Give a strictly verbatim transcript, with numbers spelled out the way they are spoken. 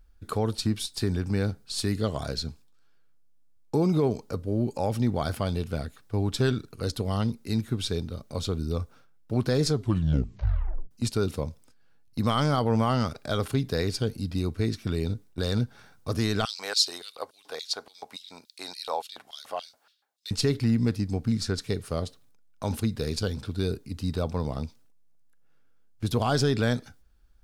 Korte tips til en lidt mere sikker rejse. Undgå at bruge offentlige wifi-netværk på hotel, restaurant, indkøbscenter osv. Brug data på i stedet for. I mange abonnementer er der fri data i de europæiske lande, og det er langt mere sikkert at bruge data på mobilen end et offentligt wifi. Men tjek lige med dit mobilselskab først, om fri data er inkluderet i dit abonnement. Hvis du rejser i et land,